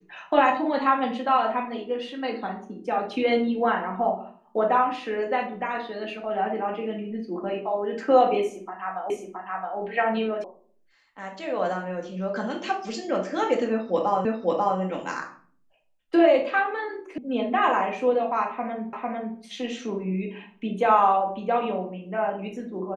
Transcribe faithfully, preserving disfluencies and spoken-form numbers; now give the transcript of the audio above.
后来通过他们知道了他们的一个师妹团体叫 T N E One， 然后我当时在读大学的时候了解到这个女子组合以后，我就特别喜欢他们，我喜欢他们。我不知道你有没有？啊，这个我倒没有听说，可能它不是那种特别特别火爆、特别火爆的那种吧。对他们年代来说的话，他们他们是属于比较比较有名的女子组合。